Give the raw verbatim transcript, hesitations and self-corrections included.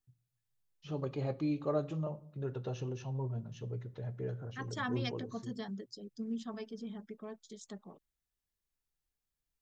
সবাইকে হ্যাপি করার জন্য, কিন্তু এটা তো আসলে সম্ভব হয় না, সবাইকে তো হ্যাপি রাখা আসলে আচ্ছা, আমি ভুল একটা পলিসি। কথা জানতে চাই, তুমি সবাইকে যে হ্যাপি করার চেষ্টা করো,